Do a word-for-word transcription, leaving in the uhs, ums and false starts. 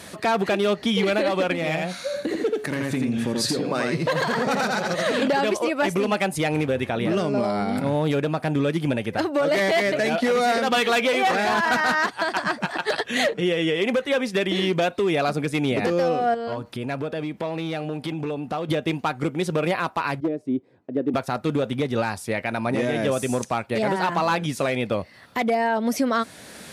Kak bukan Yoki, gimana kabarnya? Craving for siomay. Udah habis nih pasti. Eh, belum makan siang nih berarti kalian? Belum lah. Oh ya udah makan dulu aja gimana kita? Oh, boleh. Oke, okay, okay, thank you. Kita balik lagi ya. Iya iya, ini berarti habis dari Batu ya langsung ke sini ya. Betul. Oke, nah buat people nih yang mungkin belum tahu Jatim Park Group ini sebenarnya apa aja sih? Jatim Park satu, dua, tiga jelas ya kan namanya yes. Jawa Timur Park ya. Yeah. Terus apa lagi selain itu? Ada museum